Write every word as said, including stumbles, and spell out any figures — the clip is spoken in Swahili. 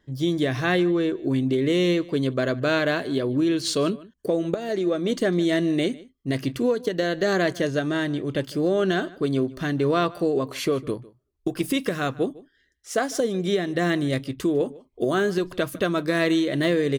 Jinja Highway uendelee kwenye barabara ya Wilson kwa umbali wa mita mia nne na kituo cha daladala cha zamani utakiona kwenye upande wako wa kushoto. Ukifika hapo, sasa ingia ndani ya kituo, uanze kutafuta magari yanayoelekea